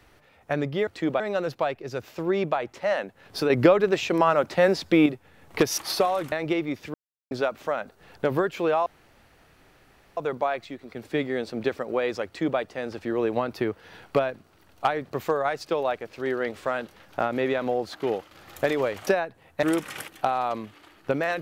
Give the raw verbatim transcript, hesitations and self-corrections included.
And the gear two by on this bike is a three by ten. So they go to the Shimano ten speed solid and gave you three things up front. Now virtually all other bikes you can configure in some different ways, like two by tens if you really want to. But I prefer, I still like a three ring front. Uh, maybe I'm old school. Anyway, set and group, um, the man